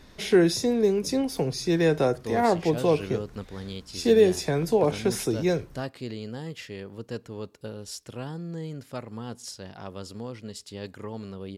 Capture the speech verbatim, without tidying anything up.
是心灵惊悚系列的第二部作品，系列前作是死印。Так или иначе, вот эта вот странная информация о возможности огромного